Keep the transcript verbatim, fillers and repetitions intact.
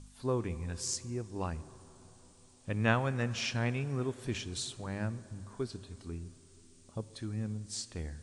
floating in a sea of light, and now and then shining little fishes swam inquisitively up to him and stared.